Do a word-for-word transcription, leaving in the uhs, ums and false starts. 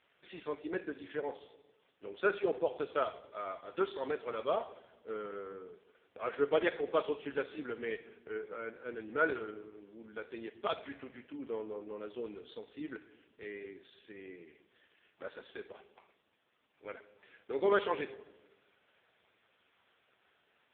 six centimètres de différence. Donc ça, si on porte ça à, à deux cents mètres là-bas, euh, je ne veux pas dire qu'on passe au-dessus de la cible, mais euh, un, un animal, euh, vous ne l'atteignez pas du tout, du tout dans, dans, dans la zone sensible, et c'est, ben, ça se fait pas. Voilà. Donc on va changer.